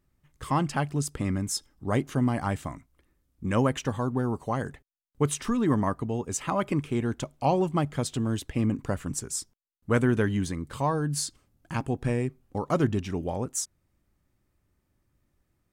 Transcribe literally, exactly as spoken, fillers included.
Contactless payments right from my iPhone. No extra hardware required. What's truly remarkable is how I can cater to all of my customers' payment preferences, whether they're using cards, Apple Pay, or other digital wallets.